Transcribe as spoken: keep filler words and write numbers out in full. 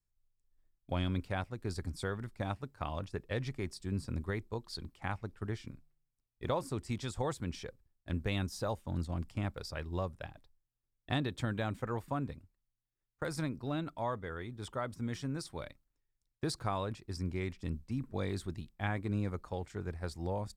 Wyoming Catholic is a conservative Catholic college that educates students in the great books and Catholic tradition. It also teaches horsemanship and bans cell phones on campus. I love that. And it turned down federal funding. President Glenn Arbery describes the mission this way. This college is engaged in deep ways with the agony of a culture that has lost